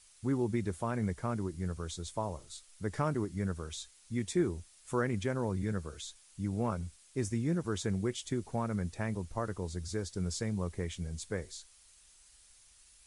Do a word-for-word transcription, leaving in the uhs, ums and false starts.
We will be defining the conduit universe as follows. The conduit universe, U two, for any general universe, U one, is the universe in which two quantum entangled particles exist in the same location in space.